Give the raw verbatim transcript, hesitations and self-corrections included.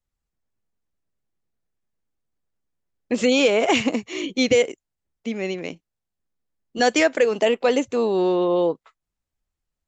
Sí, ¿eh? Y de... Dime, dime. No te iba a preguntar cuál es tu